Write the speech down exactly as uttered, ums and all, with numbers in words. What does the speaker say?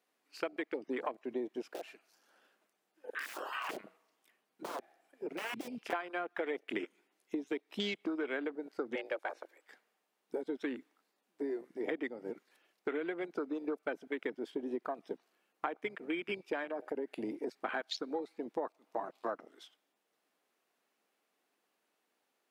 subject of, the, of today's discussion. That reading China correctly is the key to the relevance of the Indo-Pacific. That is the, the, the heading of it. The relevance of the Indo-Pacific as a strategic concept. I think reading China correctly is perhaps the most important part, part of this.